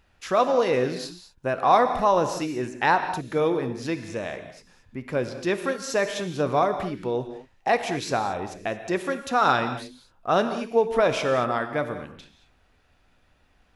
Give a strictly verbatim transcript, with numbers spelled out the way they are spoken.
Trouble is that our policy is apt to go in zigzags because different sections of our people exercise at different times unequal pressure on our government.